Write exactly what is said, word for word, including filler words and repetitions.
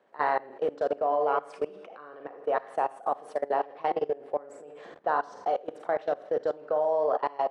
um, in Donegal last week, and I met with the access officer, Letterkenny, who informs me that uh, it's part of the Donegal uh,